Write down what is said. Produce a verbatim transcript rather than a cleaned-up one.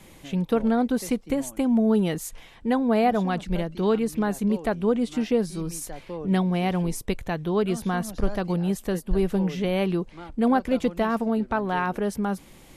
tornando-se testemunhas. Não eram admiradores, mas imitadores de Jesus. Não eram espectadores, mas protagonistas do Evangelho. Não acreditavam em palavras, mas